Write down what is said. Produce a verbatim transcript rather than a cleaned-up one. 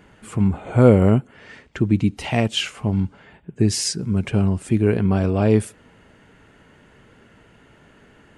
from her, to be detached from this maternal figure in my life.